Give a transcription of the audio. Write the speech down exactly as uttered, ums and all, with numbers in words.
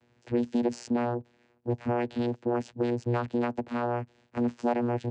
Three feet of snow. The hurricane force winds knocking out the power, and a flood emergency.